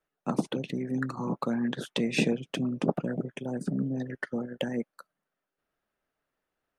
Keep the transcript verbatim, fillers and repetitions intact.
After leaving Hawkeye and Stacia returned to private life in Maladroit, Ike.